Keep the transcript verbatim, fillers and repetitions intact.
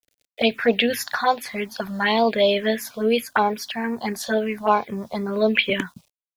They produced concerts of Miles Davis, Louis Armstrong and Sylvie Vartan in Olympia.